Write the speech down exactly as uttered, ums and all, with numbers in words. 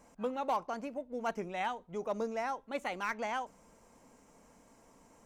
มึงมาบอกตอนที่พวกกูมาถึงแล้วอยู่กับมึงแล้วไม่ใส่มาร์กแล้ว